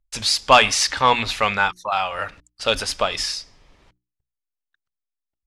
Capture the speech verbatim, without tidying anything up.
some spice comes from that flower. So it's a spice.